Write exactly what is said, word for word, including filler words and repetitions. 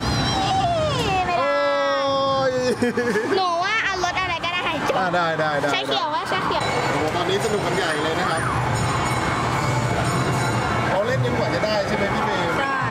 ไม่ได้หนูว่าเอารถอะไรก็ได้ได้ได้ได้ชาเขียวว่าชาเขียวตอนนี้สนุกกันใหญ่เลยนะครับเขาเล่นยังกว่าจะได้ใช่ไหมพี่เมย์ใช่